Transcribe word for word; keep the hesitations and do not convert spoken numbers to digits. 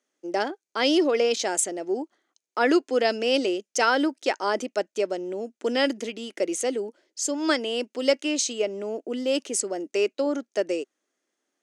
ಐಹೊಳೆ ಶಾಸನವು ಅಳುಪುರ ಮೇಲೆ ಚಾಲುಕ್ಯ ಆಧಿಪತ್ಯವನ್ನು ಪುನರ್ದೃಢೀಕರಿಸಲು ಸುಮ್ಮನೆ ಪುಲಕೇಶಿಯನ್ನು ಉಲ್ಲೇಖಿಸುವಂತೆ ತೋರುತ್ತದೆ.